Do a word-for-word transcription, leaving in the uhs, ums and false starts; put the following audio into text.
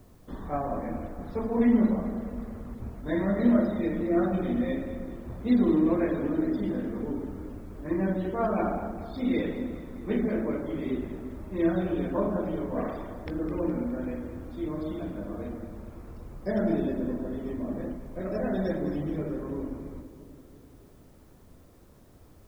So, what do you know? When I was here, the answer is he don't know that the machine is good. And then the see it, we can work with it. The answer is about to be over. The problem is she was seen at the right. And then the problem is, and then the